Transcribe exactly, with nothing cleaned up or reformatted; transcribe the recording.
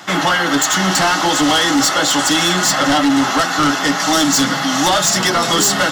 Player that's two tackles away in the special teams of having the record at Clemson. Loves to get on those special